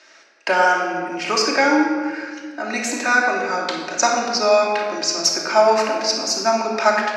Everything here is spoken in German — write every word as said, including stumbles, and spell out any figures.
Dann bin ich losgegangen am nächsten Tag und habe ein paar Sachen besorgt, habe ein bisschen was gekauft, ein bisschen was zusammengepackt.